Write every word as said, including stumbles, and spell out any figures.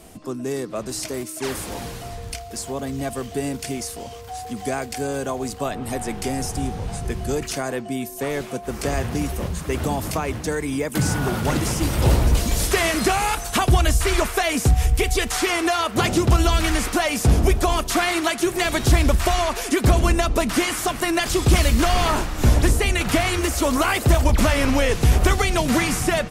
People live, others stay fearful. This world ain't never been peaceful. You got good, always butting heads against evil. The good try to be fair, but the bad lethal. They gon' fight dirty, every single one deceitful. Stand up, I wanna see your face. Get your chin up like you belong in this place. We gon' train like you've never trained before. You're going up against something that you can't ignore. This ain't a game, this your life that we're playing with. There ain't no reset.